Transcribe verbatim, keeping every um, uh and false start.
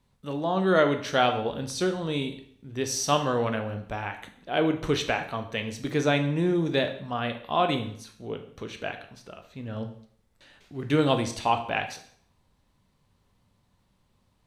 the longer I would travel, and certainly this summer when I went back, I would push back on things because I knew that my audience would push back on stuff, you know. We're doing all these talkbacks.